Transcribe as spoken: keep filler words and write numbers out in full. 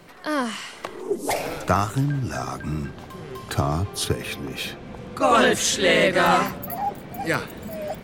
Ah. Darin lagen tatsächlich Golfschläger. Ja,